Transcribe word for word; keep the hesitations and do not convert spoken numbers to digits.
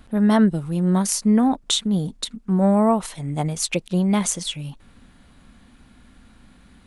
Remember, we must not meet more often than is strictly necessary.